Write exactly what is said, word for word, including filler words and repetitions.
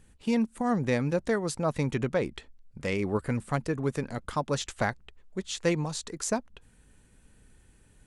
He informed them that there was nothing to debate. They were confronted with an accomplished fact which they must accept.